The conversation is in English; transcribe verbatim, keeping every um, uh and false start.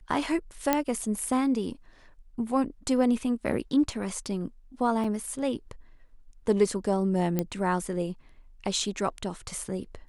I hope Fergus and Sandy won't do anything very interesting while I'm asleep," the little girl murmured drowsily as she dropped off to sleep.